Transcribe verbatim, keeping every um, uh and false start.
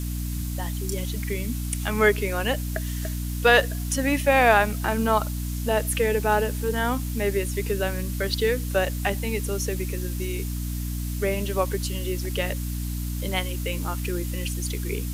that is yet a dream. I'm working on it. But to be fair, I'm, I'm not that scared about it for now. Maybe it's because I'm in first year, but I think it's also because of the range of opportunities we get in anything after we finish this degree.